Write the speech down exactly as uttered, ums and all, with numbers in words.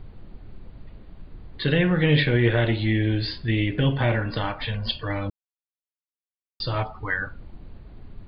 Today we're going to show you how to use the Build Patterns options from software.